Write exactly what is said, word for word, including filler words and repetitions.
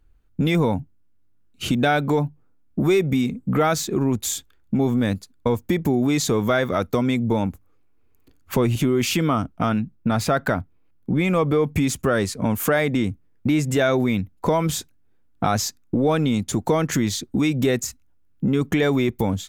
New Hidalgo, wey be grassroots movement of people wey survive atomic bomb for Hiroshima and Nagasaki, win Nobel Peace Prize on Friday. Dis their win comes as warning to countries wey get nuclear weapons